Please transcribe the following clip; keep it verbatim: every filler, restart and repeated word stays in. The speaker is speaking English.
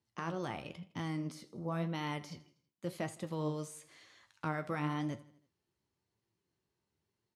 Adelaide, and WOMAD, the festivals are a brand that